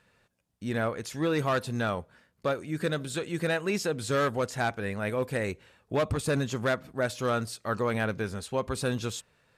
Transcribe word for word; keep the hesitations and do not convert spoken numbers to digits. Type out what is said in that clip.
You know, it's really hard to know. But you can observe, you can at least observe what's happening. Like, okay, what percentage of rep restaurants are going out of business? What percentage of